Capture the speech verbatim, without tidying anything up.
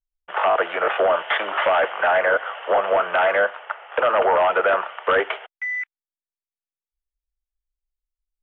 Papa Uniform two five niner, one one niner. I don't know we're onto them. Break.